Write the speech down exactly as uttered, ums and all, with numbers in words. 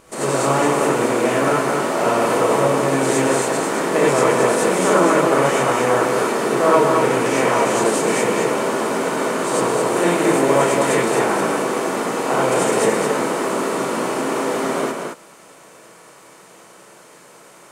design for the gamma, uh, for the home enthusiast, things like that. So if you start running production on here, you're probably going to challenge this machine. So thank you for watching TIGTAC. I'm Mister TIGTAC.